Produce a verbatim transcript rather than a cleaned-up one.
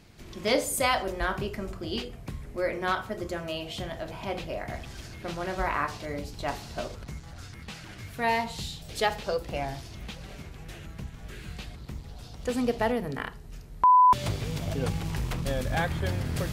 This set would not be complete were it not for the donation of head hair from one of our actors, Jeff Pope. Fresh Jeff Pope hair. Doesn't get better than that. Yeah. And action for